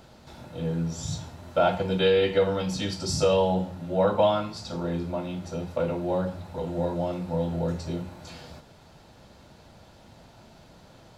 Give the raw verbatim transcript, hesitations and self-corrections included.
is back in the day, governments used to sell war bonds to raise money to fight a war, World War One, World War Two.